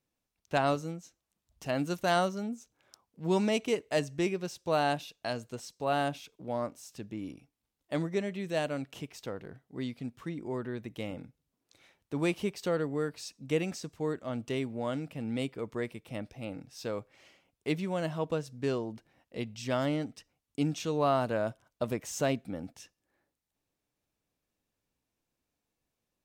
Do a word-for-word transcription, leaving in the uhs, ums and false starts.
thousands, tens of thousands, we'll make it as big of a splash as the splash wants to be. And we're going to do that on Kickstarter, where you can pre-order the game. The way Kickstarter works, getting support on day one can make or break a campaign. So if you want to help us build a giant enchilada of excitement,